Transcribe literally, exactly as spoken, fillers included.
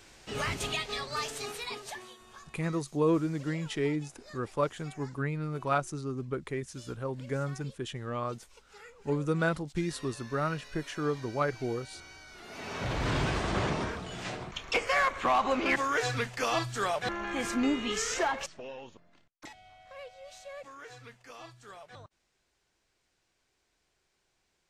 Where'd you get your license in a chucky? The candles glowed in the green shades. The reflections were green in the glasses of the bookcases that held guns and fishing rods. Over the mantelpiece was the brownish picture of the white horse. Is there a problem here? We're in the cough drop. This movie sucks. Are you sure? We're in the cough drop.